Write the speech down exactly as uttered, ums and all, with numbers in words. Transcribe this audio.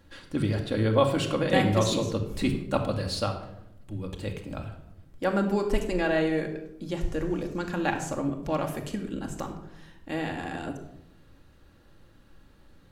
Det vet jag ju. Varför ska vi ägna oss åt att titta på dessa bouppteckningar? Ja, men bouppteckningar är ju jätteroligt. Man kan läsa dem bara för kul nästan. Eh,